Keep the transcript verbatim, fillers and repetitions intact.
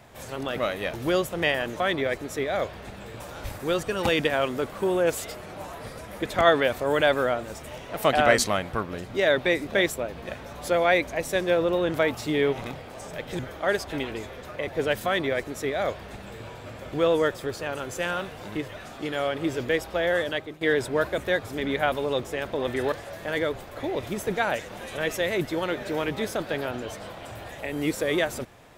And I'm like, right, yeah. Will's the man. Find you, I can see, oh, Will's gonna lay down the coolest guitar riff or whatever on this. A funky um, bass line, probably. Yeah, or ba bass line. Yeah. So I, I send a little invite to you, mm-hmm. artist community, because I find you, I can see, oh, Will works for Sound on Sound, he's, you know, and he's a bass player, and I can hear his work up there because maybe you have a little example of your work. And I go, cool, he's the guy. And I say, hey, do you want to do you want to do something on this? And you say, yes.